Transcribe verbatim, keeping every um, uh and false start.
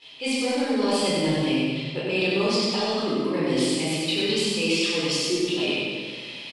His brother-in-law said nothing, but made a most eloquent grimace as he turned his face toward his soup plate.